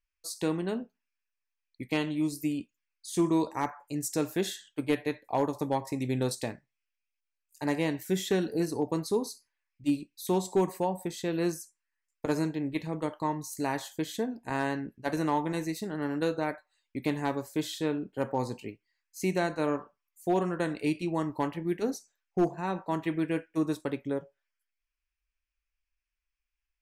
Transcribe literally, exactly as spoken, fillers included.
terminal, you can use the sudo apt install fish to get it out of the box in the Windows ten. And again, Fish Shell is open source. The source code for Fish Shell is present in github dot com slash fish shell, and that is an organization, and under that you can have a Fish Shell repository. See that there are four hundred eighty-one contributors who have contributed to this particular